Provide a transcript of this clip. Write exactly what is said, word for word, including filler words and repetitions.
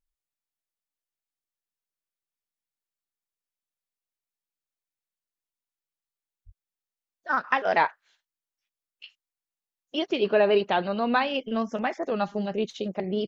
No, allora, io ti dico la verità, non ho mai, non sono mai stata una fumatrice incallita